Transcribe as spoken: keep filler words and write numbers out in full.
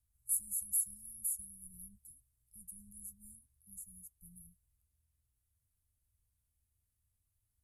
Si se sigue hacia adelante, hay un desvío hacia Espinal.